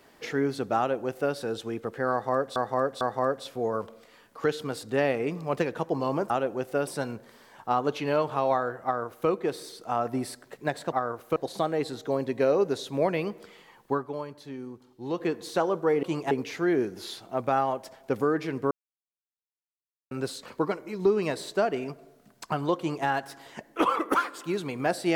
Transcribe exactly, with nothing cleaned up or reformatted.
truths about it with us as we prepare our hearts, our hearts, our hearts for Christmas Day. I want to take a couple moments about it with us and uh, let you know how our, our focus uh, these next couple our couple Sundays is going to go. This morning, we're going to look at celebrating truths about the virgin birth. And this we're going to be doing a study on looking at, excuse me, messianic.